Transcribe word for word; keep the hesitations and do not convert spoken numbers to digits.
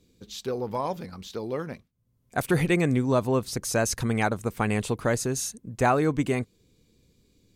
It's still evolving. I'm still learning. After hitting a new level of success coming out of the financial crisis, Dalio began